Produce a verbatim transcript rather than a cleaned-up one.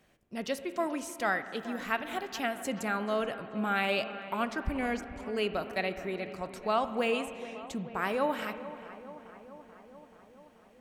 Now, just before we start, if you haven't had a chance to download my Entrepreneur's Playbook that I created called twelve Ways to Biohack